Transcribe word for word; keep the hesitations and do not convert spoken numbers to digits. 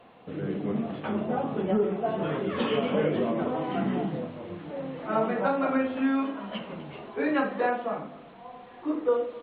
Về tăng năm mươi siêu, ứ nhập đa soạn, cút tới.